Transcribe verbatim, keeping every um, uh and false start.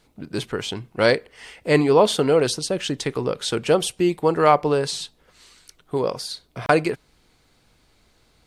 this person, right? And you'll also notice, let's actually take a look. So JumpSpeak, Wonderopolis, who else? How to get